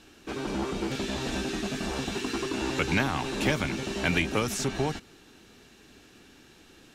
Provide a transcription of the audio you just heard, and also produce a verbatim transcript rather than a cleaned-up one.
But now, Kevin and the Earth support